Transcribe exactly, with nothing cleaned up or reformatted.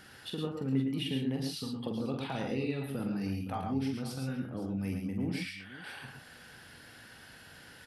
في نفس الوقت ما نديش للناس مقدرات حقيقية فما يتعبوش مثلا أو ما يدمنوش.